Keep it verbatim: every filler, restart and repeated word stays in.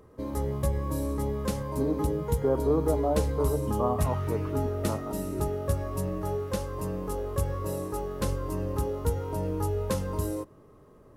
Neben der Bürgermeisterin war auch der Künstler anwesend.